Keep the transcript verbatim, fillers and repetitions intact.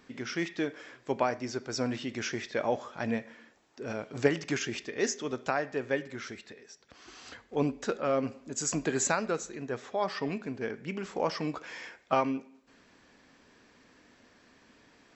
die Geschichte, wobei diese persönliche Geschichte auch eine äh, Weltgeschichte ist oder Teil der Weltgeschichte ist. Und ähm, es ist interessant, dass in der Forschung, in der Bibelforschung, ähm,